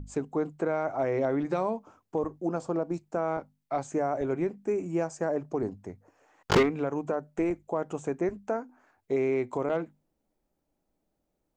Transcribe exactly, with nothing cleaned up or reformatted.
se encuentra eh, habilitado por una sola pista hacia el oriente y hacia el poniente. En la ruta T cuatrocientos setenta, eh, Corral